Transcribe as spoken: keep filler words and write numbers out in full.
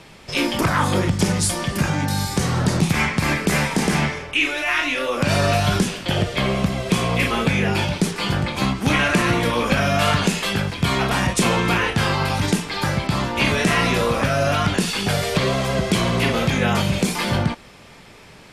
Ik brauche das und nein. Ich will Radio hören. Immer wieder. Will Radio hören. Aber Tag bei Nacht. Ich will Radio hören. Immer wieder.